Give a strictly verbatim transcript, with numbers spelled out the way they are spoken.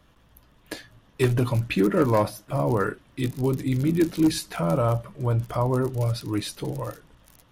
If the computer lost power, it would immediately start up when power was restored.